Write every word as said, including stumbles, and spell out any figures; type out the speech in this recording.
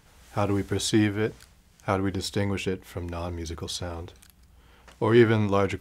How do we perceive it? How do we distinguish it from non-musical sound? Or even larger